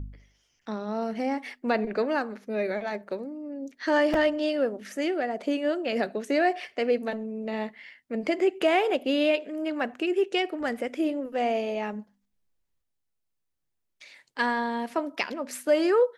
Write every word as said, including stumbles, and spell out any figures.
Ờ, thế á? Mình cũng là một người, gọi là, cũng hơi hơi nghiêng về một xíu, gọi là, thiên hướng nghệ thuật một xíu ấy. Tại vì mình, à, mình thích thiết kế này kia, nhưng mà cái thiết kế của mình sẽ thiên về, à À, phong cảnh một xíu.